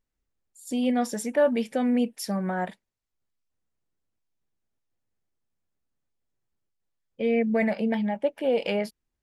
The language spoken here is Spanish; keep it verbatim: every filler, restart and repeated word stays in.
Sí, no sé si te has visto Midsommar. Eh, bueno, imagínate que es